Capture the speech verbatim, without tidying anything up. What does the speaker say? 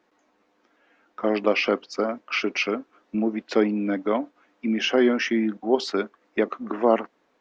Każda szepce, krzyczy, mówi co innego i mieszają się ich głosy jak gwar